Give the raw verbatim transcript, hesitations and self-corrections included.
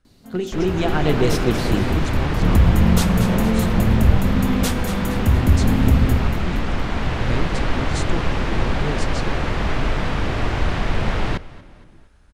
Klik link yang ada di deskripsi.